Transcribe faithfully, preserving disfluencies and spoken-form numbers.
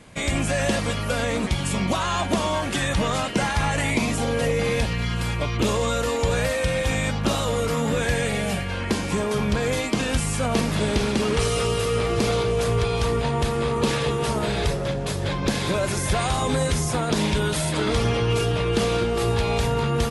Everything, so I won't give up that easily. Blow it away, blow it away. Can we make this something good? 'Cause it's all misunderstood.